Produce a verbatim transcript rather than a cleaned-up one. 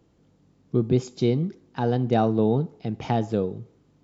Robitussin Alain Delon and Pezzo